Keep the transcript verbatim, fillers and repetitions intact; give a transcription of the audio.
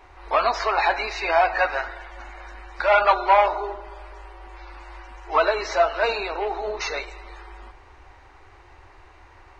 ونص الحديث هكذا: كان الله وليس غيره شيء.